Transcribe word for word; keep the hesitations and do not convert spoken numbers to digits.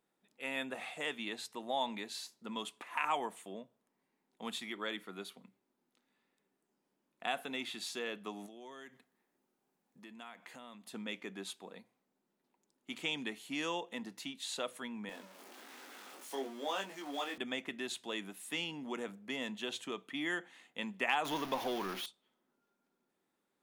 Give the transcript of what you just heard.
and the heaviest, the longest, the most powerful. I want you to get ready for this one. Athanasius said, the Lord did not come to make a display. He came to heal and to teach suffering men. For one who wanted to make a display, the thing would have been just to appear and dazzle the beholders.